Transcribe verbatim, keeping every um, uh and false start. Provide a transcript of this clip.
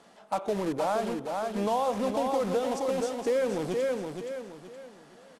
a comunidade, a comunidade nós não nós concordamos, não concordamos com os termos, termos, termos.